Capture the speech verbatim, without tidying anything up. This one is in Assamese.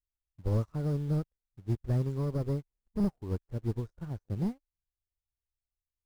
বৰ্ষাৰণ্যত জিপ লাইনিঙৰ বাবে কোনো সুৰক্ষা ব্যৱস্থা আছেনে?